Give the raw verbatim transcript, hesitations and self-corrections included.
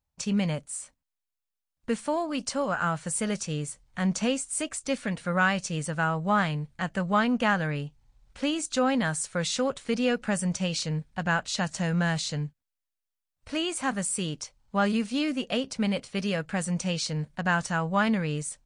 thirty minutes. Before we tour our facilities and taste six different varieties of our wine at the Wine Gallery, please join us for a short video presentation about Chateau Mercian. Please have a seat while you view the eight minute video presentation about our wineries,